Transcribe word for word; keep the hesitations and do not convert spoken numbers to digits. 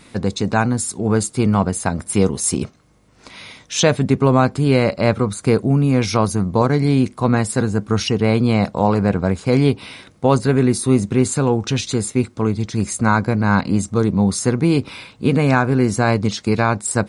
da će danas uvesti nove sankcije Rusiji. Šef diplomatije Evropske unije Josep Borrell i komesar za proširenje Oliver Varhelyi pozdravili su iz Brisela učešće svih političkih snaga na izborima u Srbiji i najavili zajednički rad sa